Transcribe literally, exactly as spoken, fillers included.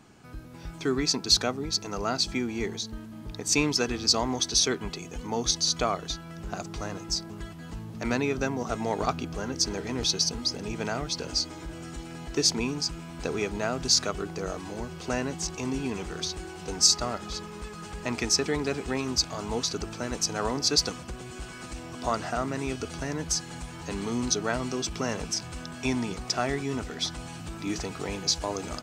Through recent discoveries in the last few years, it seems that it is almost a certainty that most stars have planets, and many of them will have more rocky planets in their inner systems than even ours does. This means that we have now discovered there are more planets in the universe than stars, and considering that it rains on most of the planets in our own system, upon how many of the planets and moons around those planets in the entire universe do you think rain is falling on?